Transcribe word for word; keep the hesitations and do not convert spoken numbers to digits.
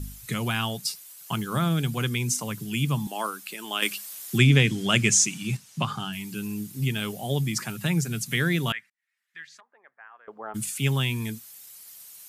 go out on your own and what it means to like leave a mark and like leave a legacy behind and, you know, all of these kind of things. And it's very like, there's something about it where I'm feeling